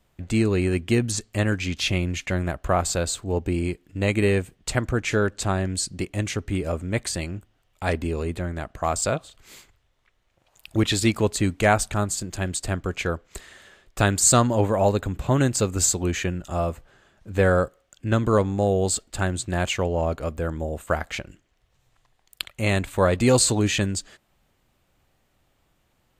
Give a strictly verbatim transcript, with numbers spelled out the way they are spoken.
Ideally, the Gibbs energy change during that process will be negative temperature times the entropy of mixing, ideally, during that process, which is equal to gas constant times temperature times sum over all the components of the solution of their number of moles times natural log of their mole fraction. And for ideal solutions,